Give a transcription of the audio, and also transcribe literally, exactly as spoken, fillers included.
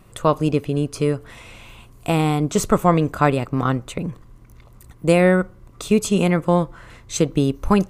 twelve lead if you need to, and just performing cardiac monitoring. Their Q T interval should be zero point